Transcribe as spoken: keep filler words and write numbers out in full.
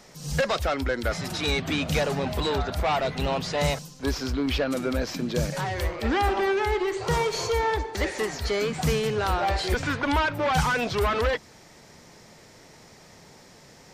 Everton Blender. This is G and B, Ghetto and Blues, the product, you know what I'm saying? This is Luciano the Messenger. Radio, radio station. This is J C Lodge. This is the mad boy Andrew and Rick.